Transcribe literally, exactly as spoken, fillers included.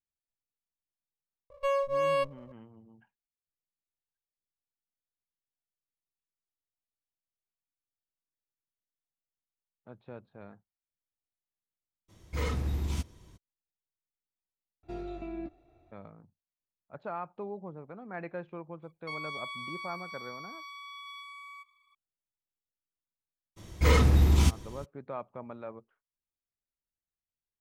हम्म हम्म हम्म हम्म, हम्म। अच्छा अच्छा। अच्छा अच्छा, आप तो वो खोल सकते हो ना, मेडिकल स्टोर खोल सकते हो, मतलब आप डी फार्मा कर रहे हो ना। हाँ तो बस फिर तो आपका मतलब।